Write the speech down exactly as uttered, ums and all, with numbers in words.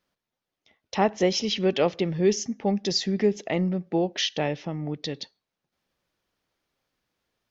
Tatsächlich wird auf dem höchsten Punkt des Hügels ein Burgstall vermutet.